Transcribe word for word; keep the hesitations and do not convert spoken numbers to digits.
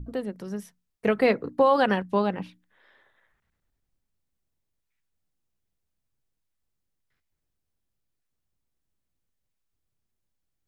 antes, entonces creo que puedo ganar, puedo ganar.